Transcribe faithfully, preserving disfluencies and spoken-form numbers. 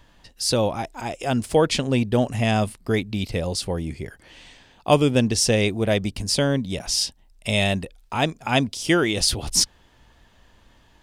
So I, I unfortunately don't have great details for you here. Other than to say, would I be concerned? Yes. And I'm I'm curious what's